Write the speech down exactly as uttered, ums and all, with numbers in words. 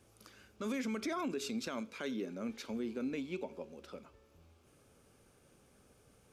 那为什么这样的形象它也能成为一个内衣广告模特呢？